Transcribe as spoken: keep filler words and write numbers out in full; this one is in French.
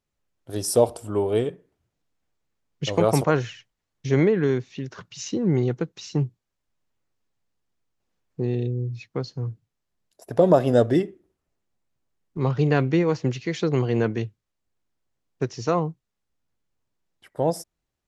Resort, Vloré. Je On verra comprends ça. pas. Je, je mets le filtre piscine, mais il n'y a pas de piscine. Et c'est quoi ça? C'était pas Marina Bay? Marina Bay, ouais, ça me dit quelque chose de Marina Bay. Peut-être c'est ça, hein. Tu penses?